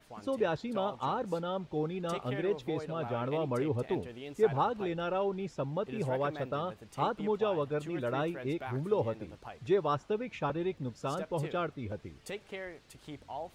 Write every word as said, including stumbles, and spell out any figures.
ઓગણીસો બ્યાસીમાં આર બનામ કોનીના અંગ્રેજ કેસમાં જાણવા મળ્યું હતું કે ભાગ લેનારાઓની સંમતિ હોવા છતાં હાથમોજા વગરની લડાઈ એક હુમલો હતી જે વાસ્તવિક શારીરિક નુકસાન પહોંચાડતી હતી.